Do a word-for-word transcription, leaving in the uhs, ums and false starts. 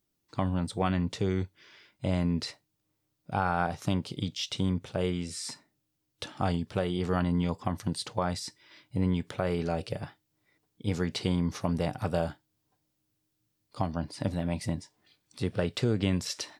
Conference one and two, and uh, I think each team plays, uh, you play everyone in your conference twice, and then you play like a, every team from that other conference, if that makes sense. So you play two against